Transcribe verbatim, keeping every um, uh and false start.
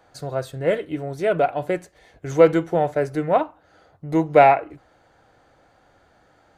façon rationnelle, ils vont se dire, bah, en fait, je vois deux points en face de moi, donc bah,